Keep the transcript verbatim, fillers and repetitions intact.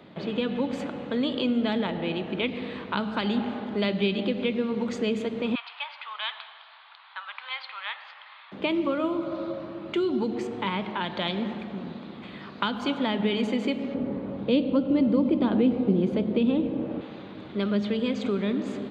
ठीक है, books only in the library period, आप खाली लाइब्रेरी के पीरियड में वो बुक्स ले सकते हैं। ठीक है, स्टूडेंट नंबर टू है students can borrow to books at a time. आप सिर्फ लाइब्रेरी से सिर्फ एक वक्त में दो किताबें ले सकते हैं। नंबर थ्री है स्टूडेंट्स